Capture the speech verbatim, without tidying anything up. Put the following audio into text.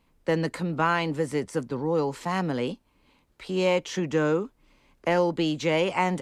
then the combined visits of the royal family, Pierre Trudeau, L B J and